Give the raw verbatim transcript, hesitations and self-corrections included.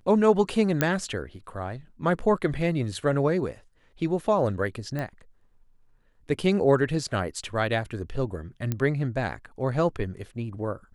"O noble king and master," he cried, "my poor companion is run away with. He will fall and break his neck." The king ordered his knights to ride after the pilgrim and bring him back, or help him if need were.